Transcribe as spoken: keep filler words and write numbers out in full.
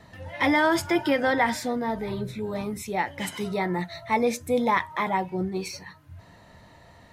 Al oeste quedó la zona de influencia castellana, al este la aragonesa.